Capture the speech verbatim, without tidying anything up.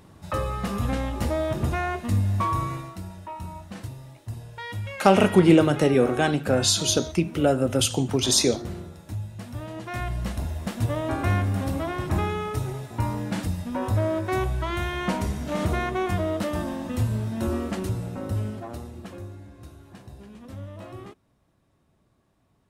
Cal recollir la matèria orgànica susceptible de descomposició.